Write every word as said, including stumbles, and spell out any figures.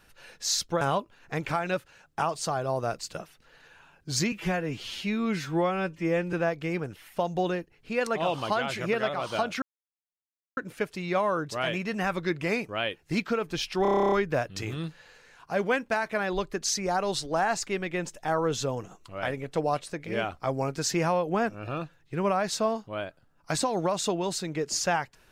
spread out and kind of outside all that stuff. Zeke had a huge run at the end of that game and fumbled it. He had like a oh hundred. He had like a hundred and fifty yards, right. and he didn't have a good game. Right, he could have destroyed that team. Mm-hmm. I went back and I looked at Seattle's last game against Arizona. Right. I didn't get to watch the game. Yeah. I wanted to see how it went. Uh-huh. You know what I saw? What? I saw Russell Wilson get sacked